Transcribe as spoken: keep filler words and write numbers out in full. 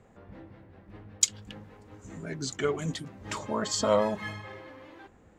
Legs go into torso.